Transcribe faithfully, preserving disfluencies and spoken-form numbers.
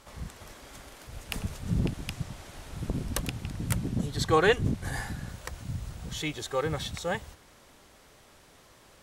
He just got in. She just got in, I should say.